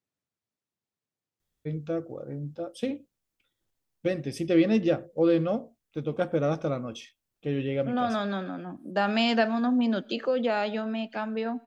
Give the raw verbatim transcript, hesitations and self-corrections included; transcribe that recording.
treinta, cuarenta, sí, veinte. Si te vienes ya, o de no, te toca esperar hasta la noche, que yo llegue a mi No, casa. no, no, no, no. Dame, dame unos minuticos, ya yo me cambio